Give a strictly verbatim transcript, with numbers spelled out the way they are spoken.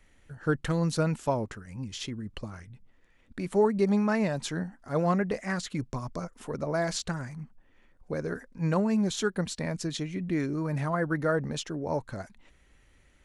her tones unfaltering as she replied, "Before giving my answer, I wanted to ask you, Papa, for the last time, whether, knowing the circumstances as you do and how I regard Mister Walcott,